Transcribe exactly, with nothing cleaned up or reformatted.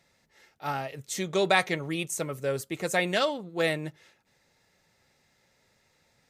uh, to go back and read some of those, because I know when